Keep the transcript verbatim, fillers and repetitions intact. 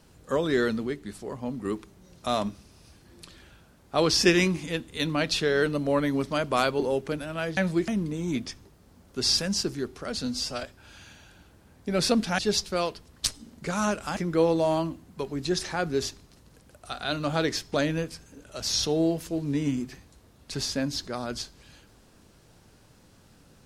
Earlier in the week before home group, um, I was sitting in, in my chair in the morning with my Bible open, and I, and we, I need the sense of your presence. I, you know, sometimes I just felt, God, I can go along, but we just have this, I don't know how to explain it, a soulful need to sense God's